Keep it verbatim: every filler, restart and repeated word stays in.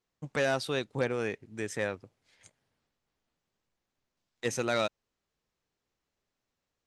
Un pedazo de cuero de, de cerdo. Esa es la